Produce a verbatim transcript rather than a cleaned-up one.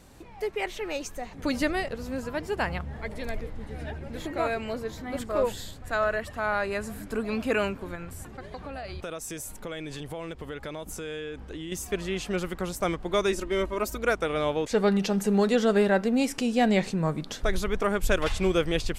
To pierwsze miejsce. Pójdziemy rozwiązywać zadania. A gdzie najpierw pójdziecie? Do szkoły muzycznej, do bo już cała reszta jest w drugim kierunku, więc tak po kolei. Teraz jest kolejny dzień wolny po Wielkanocy i stwierdziliśmy, że wykorzystamy pogodę i zrobimy po prostu grę terenową. Przewodniczący Młodzieżowej Rady Miejskiej Jan Jachimowicz. Tak, żeby trochę przerwać nudę w mieście.